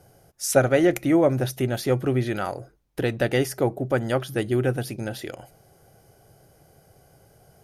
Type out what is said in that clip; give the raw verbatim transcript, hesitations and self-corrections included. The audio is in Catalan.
Servei actiu amb destinació provisional, tret d'aquells que ocupen llocs de lliure designació.